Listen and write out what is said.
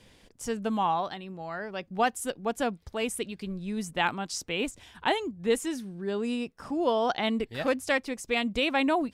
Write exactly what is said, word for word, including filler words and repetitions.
to the mall anymore. Like, what's what's a place that you can use that much space? I think this is really cool and yeah. could start to expand. Dave, I know